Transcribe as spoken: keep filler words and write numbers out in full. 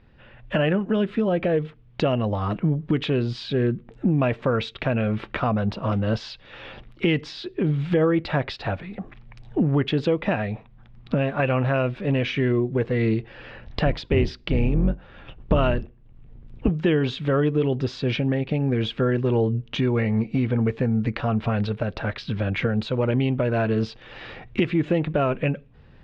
And I don't really feel like I've done a lot, which is uh, my first kind of comment on this. It's very text heavy, which is okay. I, I don't have an issue with a text-based game, but there's very little decision making. There's very little doing even within the confines of that text adventure. And so what I mean by that is, if you think about an